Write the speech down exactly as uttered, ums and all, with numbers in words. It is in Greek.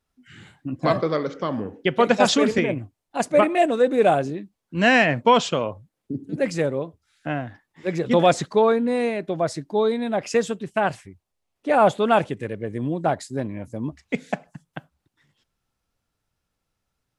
Πάρτε τα λεφτά μου. Και πότε θα σου έρθει? Ας περιμένω, δεν πειράζει. Ναι, πόσο? Δεν ξέρω. Ε. Δεν ξέρω. Το, βασικό είναι, το βασικό είναι να ξέρεις ότι θα έρθει. Και ας τον άρχεται, ρε παιδί μου. Εντάξει, δεν είναι θέμα.